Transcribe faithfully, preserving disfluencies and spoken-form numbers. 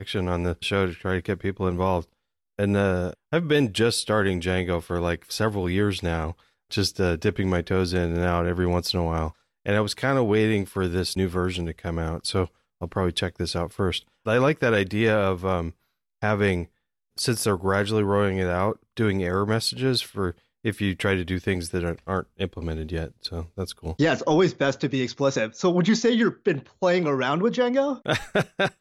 action on the show to try to get people involved. And uh, I've been just starting Django for like several years now, just uh, dipping my toes in and out every once in a while. And I was kind of waiting for this new version to come out, so I'll probably check this out first. I like that idea of um, having, since they're gradually rolling it out, doing error messages for if you try to do things that aren't, aren't implemented yet. So that's cool. Yeah, it's always best to be explicit. So would you say you've been playing around with Django?